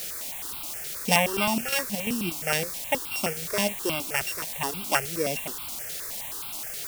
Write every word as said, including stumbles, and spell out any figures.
流浪貓喺年尾逼瞓街過垃圾桶搵野食